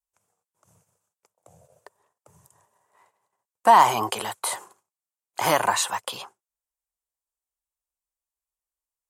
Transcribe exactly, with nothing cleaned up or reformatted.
Päähenkilöt. Herrasväki.